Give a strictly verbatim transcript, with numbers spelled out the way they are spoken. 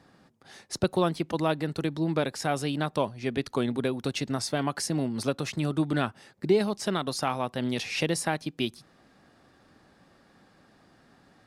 Spekulanti podle agentury Bloomberg sázejí na to, že Bitcoin bude útočit na své maximum z letošního dubna, kdy jeho cena dosáhla téměř šedesát pět